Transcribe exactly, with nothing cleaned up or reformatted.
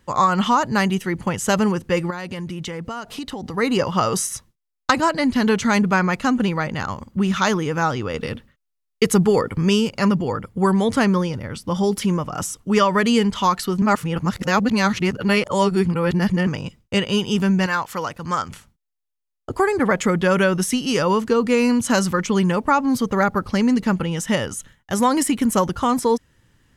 On Hot ninety-three point seven with Big Reg and D J Buck, he told the radio hosts, "I got Nintendo trying to buy my company right now. We highly evaluated. It's a board, me and the board. We're multimillionaires, the whole team of us. We already in talks with Murphy. It ain't even been out for like a month." According to Retro Dodo, the C E O of Go Games has virtually no problems with the rapper claiming the company is his, as long as he can sell the consoles